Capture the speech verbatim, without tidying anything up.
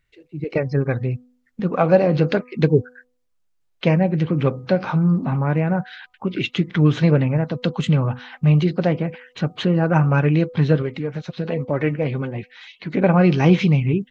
जो चीजें कैंसिल कर दे। देखो अगर जब तक देखो क्या है ना कि देखो जब तक हम हमारे यहाँ ना कुछ स्ट्रिक्ट रूल्स नहीं बनेंगे ना तब तक कुछ नहीं होगा। मेन चीज पता है क्या है? सबसे ज्यादा हमारे लिए प्रिजर्वेटिव है, सबसे ज्यादा इंपॉर्टेंट क्या है? Human life. क्योंकि अगर हमारी लाइफ ही नहीं रही